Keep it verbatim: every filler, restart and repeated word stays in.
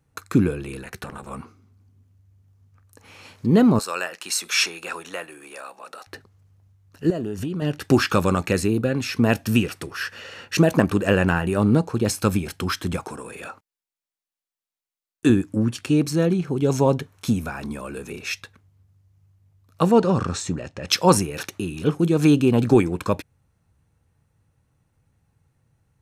külön lélektana van. Nem az a lelki szüksége, hogy lelője a vadat. Lelövi, mert puska van a kezében, s mert virtus, s mert nem tud ellenállni annak, hogy ezt a virtust gyakorolja. Ő úgy képzeli, hogy a vad kívánja a lövést. A vad arra született, s azért él, hogy a végén egy golyót kap.